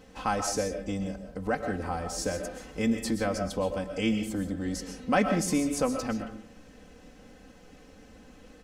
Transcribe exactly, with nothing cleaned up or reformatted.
high set in record high set in two thousand twelve at eighty-three degrees. Might be seeing some temperature.